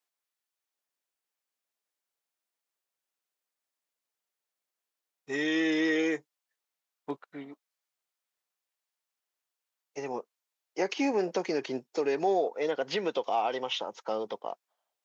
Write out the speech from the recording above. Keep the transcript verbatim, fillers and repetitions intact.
へえ。僕え、でも、野球部ん時の筋トレも、え、なんかジムとかありました？使うとか。